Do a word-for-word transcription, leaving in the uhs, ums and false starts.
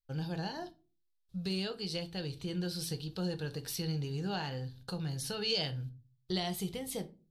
¿No es verdad? Veo que ya está vistiendo sus equipos de protección individual. Comenzó bien. La asistencia